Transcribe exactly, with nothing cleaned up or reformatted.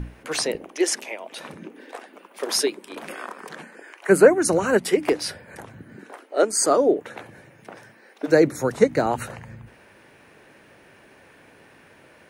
percent discount from SeatGeek. Because there was a lot of tickets unsold the day before kickoff.